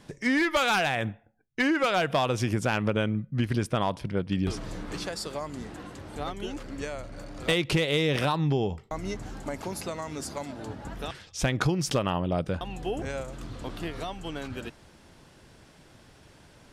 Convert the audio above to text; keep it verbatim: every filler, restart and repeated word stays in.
Überall ein. Überall baut er sich jetzt ein bei den wie viel ist dein Outfit wert Videos. Ich heiße Rami. Rami? Ja. A K A Rambo. Rami, mein Künstlername ist Rambo. Ra Sein Künstlername, Leute. Rambo? Ja. Okay, Rambo nennen wir dich.